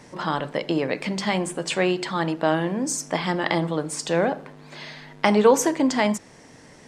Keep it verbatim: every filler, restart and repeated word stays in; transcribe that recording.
part of the ear. It contains the three tiny bones, the hammer, anvil and stirrup, and it also contains